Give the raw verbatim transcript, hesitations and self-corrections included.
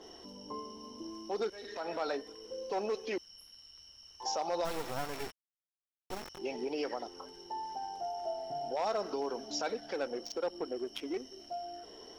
புதுகை பண்பலை தொண்ணூத்தி சமுதாய வானொலி என் இனிய வணக்கம். வாரந்தோறும் சனிக்கிழமை சிறப்பு நிகழ்ச்சியில்